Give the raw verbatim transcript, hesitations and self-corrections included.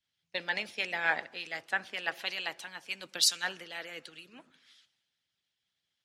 permanencia y la, y la estancia en las ferias la están haciendo personal del área de turismo.